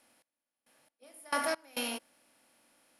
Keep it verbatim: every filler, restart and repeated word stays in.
Exatamente.